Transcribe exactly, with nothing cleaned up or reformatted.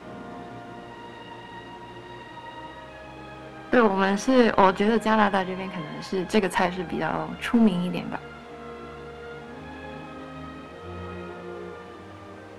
对，我们是，我觉得加拿大这边可能是这个菜是比较出名一点吧。